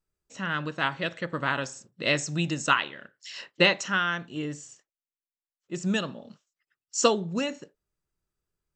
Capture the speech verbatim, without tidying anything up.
Time with our healthcare providers as we desire. That time is is minimal. So with